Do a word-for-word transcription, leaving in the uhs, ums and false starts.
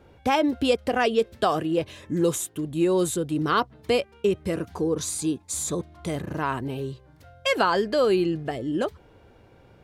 Tempi e traiettorie, lo studioso di mappe e percorsi sotterranei. Evaldo il Bello